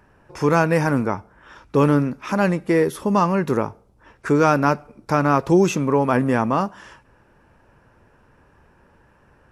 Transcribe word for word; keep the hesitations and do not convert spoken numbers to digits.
불안해하는가? 너는 하나님께 소망을 두라. 그가 나타나 도우심으로 말미암아